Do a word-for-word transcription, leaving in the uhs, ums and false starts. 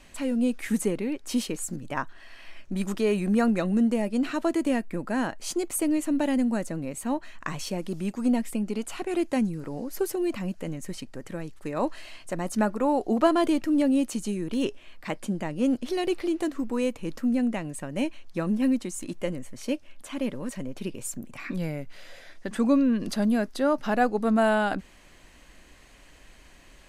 사용의 규제를 지시했습니다. 미국의 유명 명문대학인 하버드 대학교가 신입생을 선발하는 과정에서 아시아계 미국인 학생들을 차별했다는 이유로 소송을 당했다는 소식도 들어와 있고요. 자, 마지막으로 오바마 대통령의 지지율이 같은 당인 힐러리 클린턴 후보의 대통령 당선에 영향을 줄 수 있다는 소식 차례로 전해드리겠습니다. 예, 조금 전이었죠. 바락 오바마